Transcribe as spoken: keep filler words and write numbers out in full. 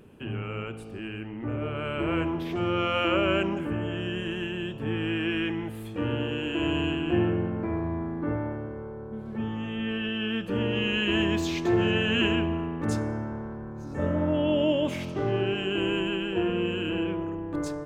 Jetzt im Menschen wie dem Vieh, wie dies stirbt, so stirbt